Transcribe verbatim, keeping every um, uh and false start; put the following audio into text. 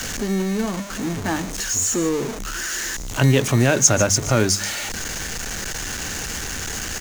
in New York, in fact. So, and yet from the outside, I suppose,